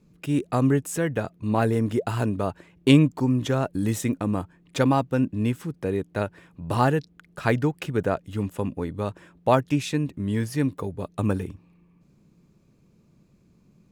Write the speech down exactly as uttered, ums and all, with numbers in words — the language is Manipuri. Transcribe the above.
ꯀꯤ ꯑꯃ꯭ꯔꯤꯠꯁꯔꯗ ꯃꯥꯂꯦꯝꯒꯤ ꯑꯍꯥꯟꯕ ꯏꯪ ꯀꯨꯝꯖꯥ ꯂꯤꯁꯤꯡ ꯑꯃ ꯆꯃꯥꯄꯟ ꯅꯤꯐꯨ ꯇꯔꯦꯠꯇ ꯚꯥꯔꯠ ꯈꯥꯏꯗꯣꯛꯈꯤꯕꯗ ꯌꯨꯝꯐꯝ ꯑꯣꯏꯕ ꯄꯥꯔꯇꯤꯁꯟ ꯃ꯭ꯌꯨꯖꯤꯌꯝ ꯀꯧꯕ ꯑꯃ ꯂꯩ꯫